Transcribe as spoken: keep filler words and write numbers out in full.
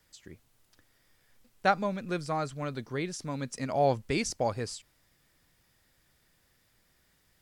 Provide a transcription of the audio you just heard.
history. That moment lives on as one of the greatest moments in all of baseball history.